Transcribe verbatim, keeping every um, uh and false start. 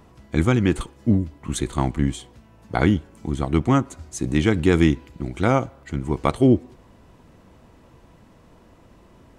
Elle va les mettre où, tous ces trains en plus? Bah oui, aux heures de pointe, c'est déjà gavé, donc là, je ne vois pas trop.